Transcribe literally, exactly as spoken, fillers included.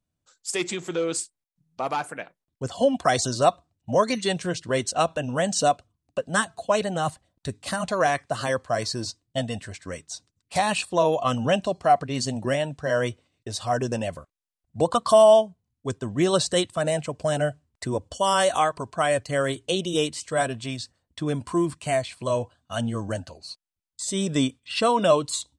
Stay tuned for those. Bye-bye for now. With home prices up, mortgage interest rates up, and rents up, but not quite enough to counteract the higher prices and interest rates. Cash flow on rental properties in Grand Prairie is harder than ever. Book a call with the Real Estate Financial Planner to apply our proprietary eighty-eight strategies to improve cash flow on your rentals. See the show notes